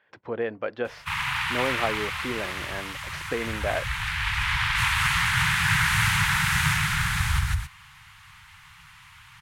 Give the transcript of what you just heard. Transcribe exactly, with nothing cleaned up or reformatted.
to put in, but just knowing how you were feeling and explaining that.